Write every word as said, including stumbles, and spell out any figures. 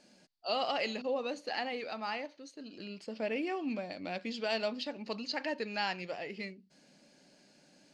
اه اه اللي هو بس انا يبقى معايا فلوس ال- السفرية، وما ما فيش بقى، لو مش ه- ما فاضلش حاجة هتمنعني بقى يعني.